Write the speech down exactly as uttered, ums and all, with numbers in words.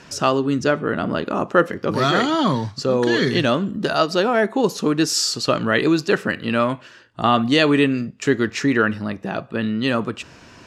Halloween's ever. And I'm like, oh, perfect. Okay, wow. great. So, okay. you know, I was like, all right, cool. So we did something right. It was different, you know. Um, yeah, we didn't trick or treat or anything like that. But, you know, but